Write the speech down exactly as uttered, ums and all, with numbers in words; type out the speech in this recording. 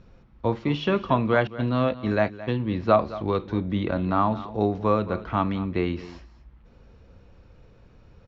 Official congressional election results were to be announced over the coming days.